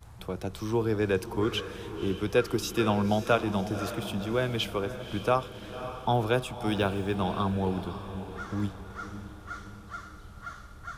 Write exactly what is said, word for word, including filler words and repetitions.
Toi, tu as toujours rêvé d'être coach et peut-être que si tu es dans le mental et dans tes excuses, tu te dis « ouais, mais je ferai plus tard », en vrai, tu peux y arriver dans un mois ou deux. Oui.